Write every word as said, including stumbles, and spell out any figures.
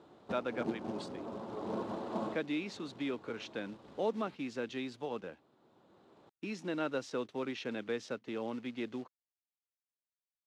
tada ga pripusti. Kad je Isus bio kršten, odmah izađe iz vode. Iznenada se otvoriše nebesati, on vidje duha